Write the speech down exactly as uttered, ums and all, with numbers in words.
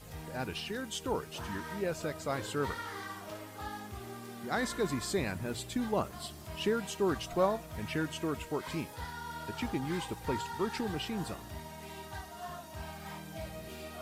to add a shared storage to your E S X i server. The iSCSI SAN has two L U Ns, Shared Storage twelve and Shared Storage fourteen, that you can use to place virtual machines on.